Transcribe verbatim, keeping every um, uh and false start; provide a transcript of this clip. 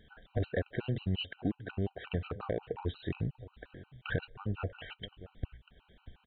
Als Äpfel, die nicht gut genug für den Verkauf aussehen, testman Backteig.